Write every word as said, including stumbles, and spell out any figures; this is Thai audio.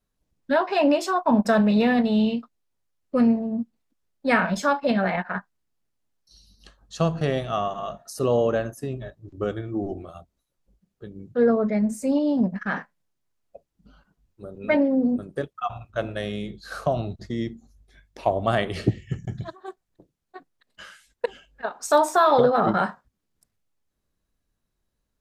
แล้วเพลงที่ชอบของจอห์นเมเยอร์นี้คุณอย่างชอบเพลงอะไรอะคะชอบเพลงเอ่อ Slow Dancing at Burning Room อะครับเป็น Slow Dancing ค่ะเหมือนเป็น เหมือนเต้นรำกันในห้องที่เผาไหม้ แบบเศร้าๆหรือเปล่าคะ